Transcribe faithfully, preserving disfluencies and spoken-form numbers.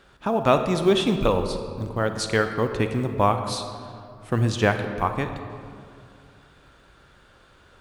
"How about these wishing pills?" inquired the Scarecrow, taking the box from his jacket pocket.